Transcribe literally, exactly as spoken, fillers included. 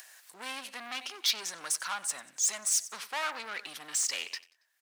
We've been making cheese in Wisconsin since before we were even a state.